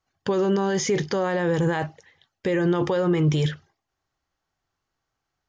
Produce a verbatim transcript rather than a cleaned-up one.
Puedo no decir toda la verdad, pero no puedo mentir.